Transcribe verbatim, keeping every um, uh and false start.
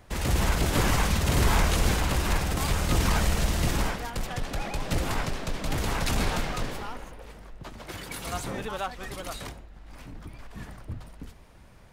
Belas, berhenti belas, berhenti belas.